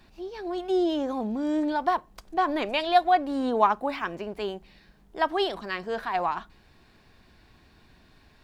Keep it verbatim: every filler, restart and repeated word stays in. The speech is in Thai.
นี่ยังไม่ดีของมึงแล้วแบบแบบไหนแม่งเรียกว่าดีวะกูถามจริงๆแล้วผู้หญิงคนนั้นคือใครวะ